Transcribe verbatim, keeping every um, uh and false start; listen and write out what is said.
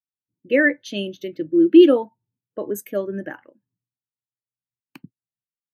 Garrett changed into Blue Beetle, but was killed in the battle.